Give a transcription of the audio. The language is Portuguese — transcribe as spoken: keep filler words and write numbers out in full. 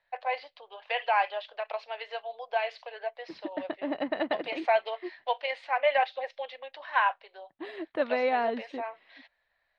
Atrás de tudo, verdade. Acho que da próxima vez eu vou mudar a escolha da pessoa, viu? Vou pensar, do... vou pensar melhor, acho que eu respondi muito rápido. Também acho. Pensar...